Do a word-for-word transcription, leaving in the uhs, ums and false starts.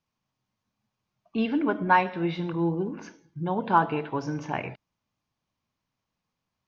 Even with night vision goggles, no target was in sight.